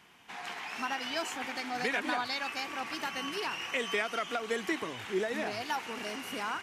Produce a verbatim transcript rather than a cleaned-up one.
maravilloso que tengo de mira, carnavalero, mira. Que es ropita tendida. El teatro aplaude el tipo. ¿Y la idea? ¿Ves la ocurrencia?